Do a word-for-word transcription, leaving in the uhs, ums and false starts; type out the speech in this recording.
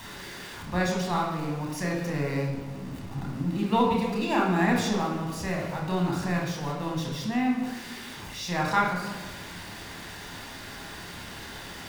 באיזשהו שלב היא מוצאת, היא לא בדיוק היא, המאהב שלה מוצא אדון אחר שהוא אדון של שניהם, שאחר כך